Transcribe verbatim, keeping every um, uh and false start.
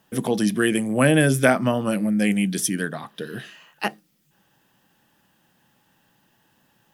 difficulties breathing, when is that moment when they need to see their doctor?